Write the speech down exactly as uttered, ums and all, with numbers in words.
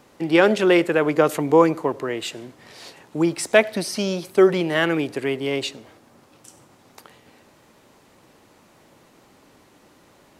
In the undulator that we got from Boeing Corporation, we expect to see thirty nanometer radiation.